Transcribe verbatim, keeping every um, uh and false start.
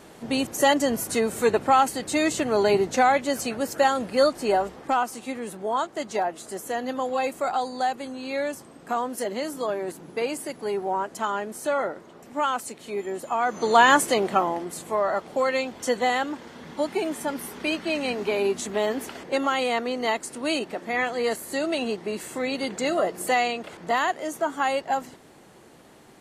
Be sentenced to for the prostitution-related charges he was found guilty of. Prosecutors want the judge to send him away for eleven years. Combs and his lawyers basically want time served. Prosecutors are blasting Combs for, according to them, booking some speaking engagements in Miami next week, apparently assuming he'd be free to do it, saying that is the height of